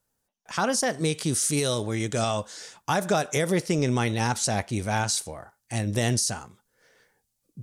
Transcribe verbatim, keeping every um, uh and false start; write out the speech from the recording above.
How does that make you feel where you go, I've got everything in my knapsack you've asked for and then some,